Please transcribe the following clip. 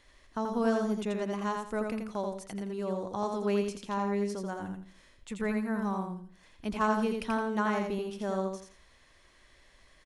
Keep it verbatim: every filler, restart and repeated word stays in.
how Hoyle had driven the half-broken colt and the mule all the way to Cairouz alone to bring her home, and how he had come nigh being killed,